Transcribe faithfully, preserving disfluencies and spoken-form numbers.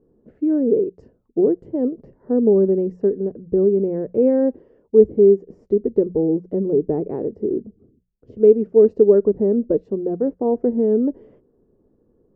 infuriate or tempt her more than a certain billionaire heir with his stupid dimples and laid-back attitude. She may be forced to work with him, but she'll never fall for him.